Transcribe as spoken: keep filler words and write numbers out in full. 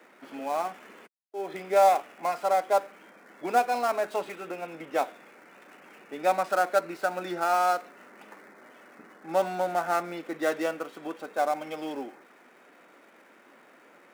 semua. Oh, hingga masyarakat gunakanlah medsos itu dengan bijak. Hingga masyarakat bisa melihat, mem- memahami kejadian tersebut secara menyeluruh.